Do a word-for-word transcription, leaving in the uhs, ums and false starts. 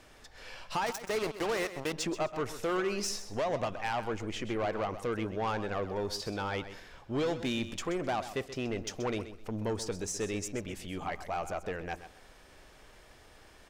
Highs today, enjoy it, mid to upper thirties, well above average. We should be right around thirty-one, and our lows tonight will be between about fifteen and twenty for most of the cities, maybe a few high clouds out there in that